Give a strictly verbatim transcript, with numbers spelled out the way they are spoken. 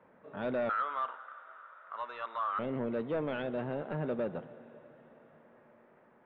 على عمر رضي الله عنه لجمع لها أهل بدر